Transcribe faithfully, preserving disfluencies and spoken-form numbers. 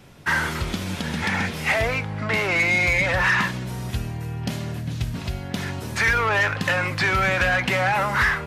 Hate me. Do it and do it again.